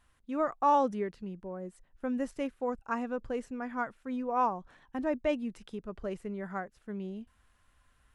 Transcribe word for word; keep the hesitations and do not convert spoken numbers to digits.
You are all dear to me, boys. From this day forth I have a place in my heart for you all, and I beg you to keep a place in your hearts for me."